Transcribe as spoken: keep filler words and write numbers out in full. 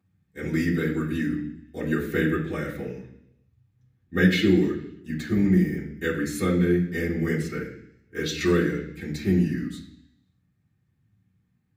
and leave a review on your favorite platform. Make sure you tune in every Sunday and Wednesday as Drea continues